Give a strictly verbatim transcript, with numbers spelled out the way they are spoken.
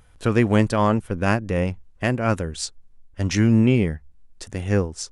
So they went on for that day and others, and drew near to the hills.